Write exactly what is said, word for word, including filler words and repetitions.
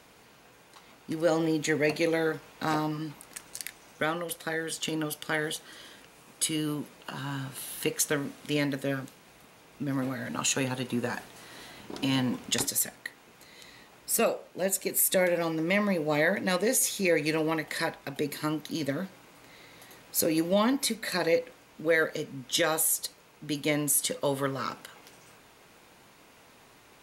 You will need your regular um, round nose pliers, chain nose pliers to uh, fix the, the end of the memory wire, and I'll show you how to do that in just a sec. So let's get started on the memory wire. Now this here, you don't want to cut a big hunk either. So you want to cut it where it just begins to overlap.